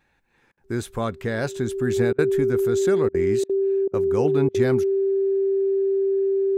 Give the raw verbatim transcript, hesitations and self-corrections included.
This podcast is presented to the facilities of Golden Gems.